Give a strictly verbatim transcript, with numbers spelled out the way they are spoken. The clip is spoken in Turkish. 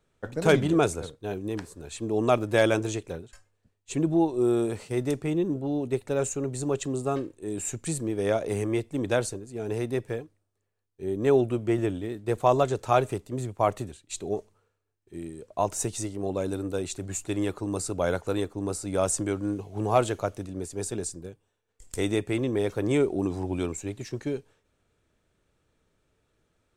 Tabii bilmezler. Evet. Yani ne bilsinler. Şimdi onlar da değerlendireceklerdir. Şimdi bu e, H D P'nin bu deklarasyonu bizim açımızdan e, sürpriz mi veya ehemmiyetli mi derseniz, yani H D P e, ne olduğu belirli, defalarca tarif ettiğimiz bir partidir. İşte o e, altı sekiz Ekim olaylarında işte büstlerin yakılması, bayrakların yakılması, Yasin Börü'nün hunharca katledilmesi meselesinde H D P'nin M Y K, niye onu vurguluyorum sürekli? Çünkü